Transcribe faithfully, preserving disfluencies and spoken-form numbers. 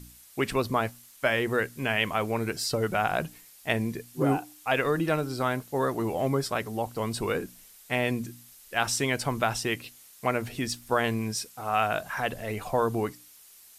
which was my favorite name. I wanted it so bad. And we right. were, I'd already done a design for it. We were almost like locked onto it. And our singer, Tom Vasic, one of his friends uh, had a horrible